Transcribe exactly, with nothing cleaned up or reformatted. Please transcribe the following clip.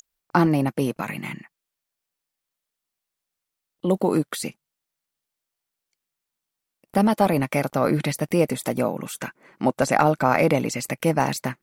Anniina Piiparinen. Luku yksi. Tämä tarina kertoo yhdestä tietystä joulusta, mutta se alkaa edellisestä keväästä,